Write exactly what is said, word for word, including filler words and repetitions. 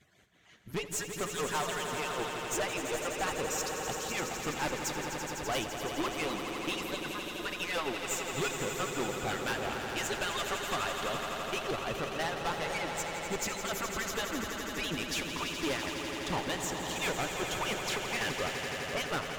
Vincent from Lowhoughton Hill, Zane with the Baddest, Akira from Abbotsford, Blake from Woodhill, Ethan from Woody Hills, Luca from North Parramatta, Isabella from Five Dog, Eli from Nambucca Heads, Matilda from Brisbane, Phoenix from Queanbeyan, Thomas and Kira were twins from Canberra, Emma